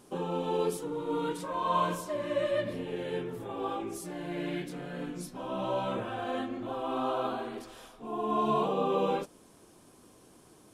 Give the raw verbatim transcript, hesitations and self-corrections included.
Those who trust in him from Satan's power and might, oh,